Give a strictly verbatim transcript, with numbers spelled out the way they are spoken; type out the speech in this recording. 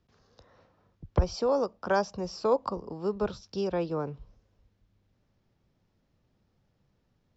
поселок красный сокол выборгский район